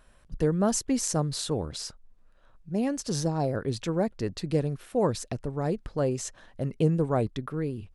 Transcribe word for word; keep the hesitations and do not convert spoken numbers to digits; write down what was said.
There must be some source. Man's desire is directed to getting force at the right place and in the right degree.